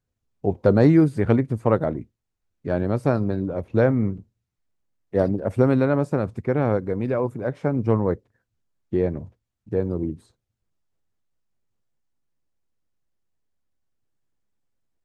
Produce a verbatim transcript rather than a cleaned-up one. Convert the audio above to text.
وبتميز يخليك تتفرج عليه. يعني مثلا من الافلام، يعني الافلام اللي انا مثلا افتكرها جميله قوي في الاكشن، جون ويك. كيانو كيانو ريفز.